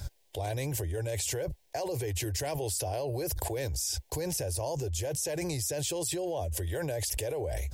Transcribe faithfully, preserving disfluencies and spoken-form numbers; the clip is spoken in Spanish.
Planning for your next trip? Elevate your travel style with Quince. Quince has all the jet-setting essentials you'll want for your next getaway,